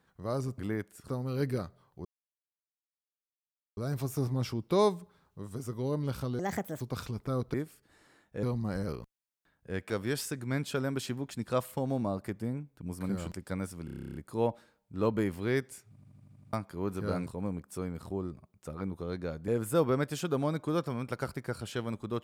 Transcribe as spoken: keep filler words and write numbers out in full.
ואז אתה גלית, אתה אומר, רגע, אולי נפסס משהו טוב, וזה גורם לך לעשות החלטה יותר מהר. יש סגמנט שלם בשיווק שנקרא פומו מרקטינג, אתם מוזמנים פשוט להיכנס ולקרוא, לא בעברית, קראו את זה באנגלית, חומר מקצועי מחול, צערנו כרגע. וזהו, באמת יש עוד המון נקודות, אבל באמת לקחתי ככה שבע נקודות